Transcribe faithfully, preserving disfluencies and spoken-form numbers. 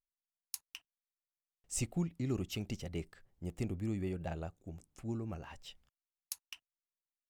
Sikul iloro chieng' tich adek, nyithindo biro yueyo dala kuom thuolo malach.